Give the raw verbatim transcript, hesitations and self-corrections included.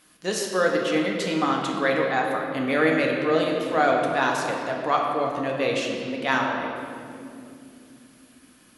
This spurred the junior team on to greater effort, and Miriam made a brilliant throw to basket that brought forth an ovation from the gallery.